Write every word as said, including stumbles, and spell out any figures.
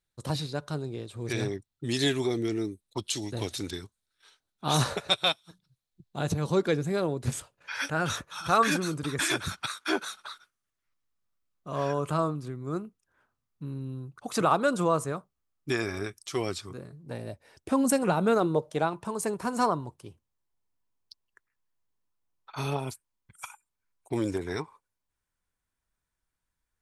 다시 시작하는 게 좋으세요? 예, 미래로 가면은 곧 죽을 것 네. 같은데요. 아, 아, 제가 거기까지 생각을 못해서. 다음, 다음 질문 드리겠습니다. 어, 다음 질문. 음, 혹시 라면 좋아하세요? 네, 좋아죠. 네, 네, 네. 평생 라면 안 먹기랑 평생 탄산 안 먹기. 아, 고민되네요.